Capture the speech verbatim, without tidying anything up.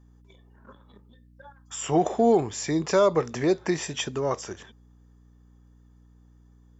сухум сентябрь две тысячи двадцать